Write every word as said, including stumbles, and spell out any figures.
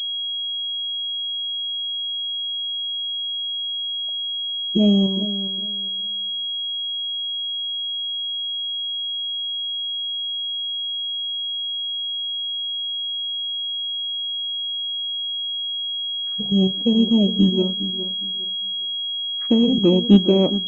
Hum. Sim, sem dúvida. Sem dúvida.